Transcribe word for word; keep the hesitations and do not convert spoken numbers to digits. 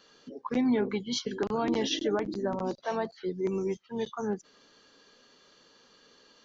Kuba imyuga igishyirwamo abanyeshuri bagize amanota make biri mu bituma ikomeza